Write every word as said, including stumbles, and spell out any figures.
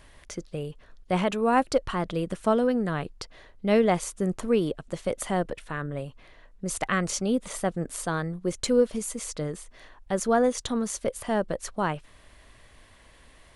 There had arrived at Padley the following night no less than three of the Fitzherbert family, Mister Anthony, the seventh son, with two of his sisters, as well as Thomas Fitzherbert's wife.